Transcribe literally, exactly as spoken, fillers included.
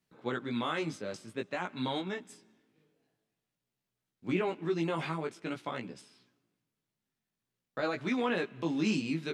What it reminds us is that that moment, we don't really know how it's going to find us. Right? Like we want to believe that